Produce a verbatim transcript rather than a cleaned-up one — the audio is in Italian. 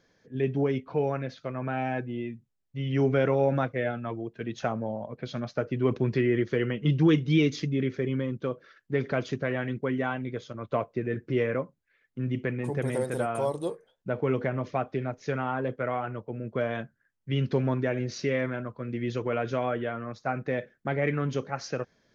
le due icone, secondo me, di, di Juve-Roma, che hanno avuto, diciamo, che sono stati i due punti di riferimento, i due dieci di riferimento del calcio italiano in quegli anni, che sono Totti e Del Piero, indipendentemente da, da quello che hanno fatto in nazionale, però hanno comunque vinto un mondiale insieme, hanno condiviso quella gioia, nonostante magari non giocassero